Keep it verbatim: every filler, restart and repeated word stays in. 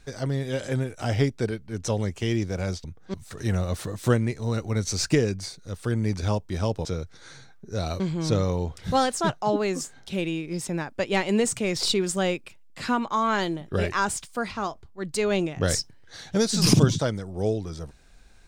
I mean, and it, I hate that it, it's only Katie that has, you know, a, a friend, when it's the Skids, a friend needs help, you help them. To, uh, mm-hmm. So. Well, it's not always Katie who's saying that. But yeah, in this case, she was like, come on. Right. They asked for help. We're doing it. Right. And this is the first time that Roald has ever.